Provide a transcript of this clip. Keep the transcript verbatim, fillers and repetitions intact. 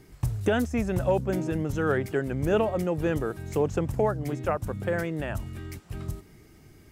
Gun season opens in Missouri during the middle of November, so it's important we start preparing now.